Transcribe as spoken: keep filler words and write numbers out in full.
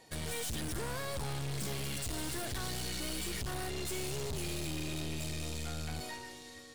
这段爱被安定。